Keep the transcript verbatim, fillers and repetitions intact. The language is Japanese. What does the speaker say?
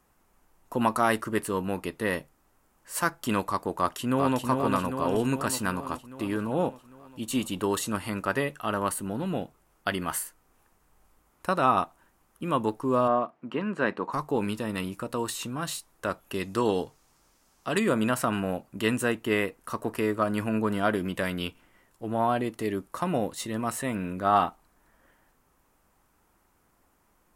細かい区別を設けて、さっきの過去か昨日の過去なのか大昔なのかっていうのをいちいち動詞の変化で表すものもあります。ただ今僕は現在と過去みたいな言い方をしましたけど、あるいは皆さんも現在形、過去形が日本語にあるみたいに思われてるかもしれませんが、